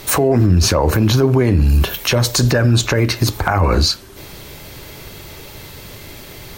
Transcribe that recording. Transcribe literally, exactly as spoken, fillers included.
form himself into the wind just to demonstrate his powers.